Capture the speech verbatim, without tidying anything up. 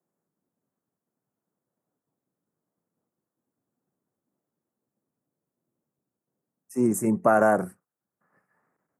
Sí, sin parar.